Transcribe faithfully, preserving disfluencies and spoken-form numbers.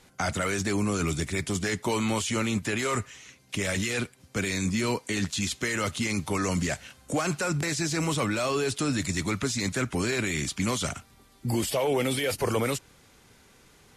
a través de uno de los decretos de conmoción interior que ayer prendió el chispero aquí en Colombia. ¿Cuántas veces hemos hablado de esto desde que llegó el presidente al poder, Espinosa? Gustavo, buenos días, por lo menos